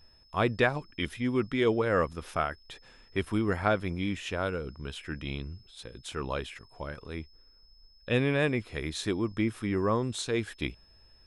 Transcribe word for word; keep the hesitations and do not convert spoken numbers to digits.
I doubt if you would be aware of the fact if we were having you shadowed, Mister Dean, said Sir Leicester quietly. And in any case, it would be for your own safety.